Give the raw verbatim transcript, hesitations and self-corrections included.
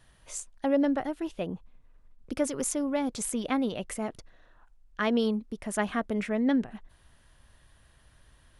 I remember everything, because it was so rare to see any except... I mean, because I happen to remember.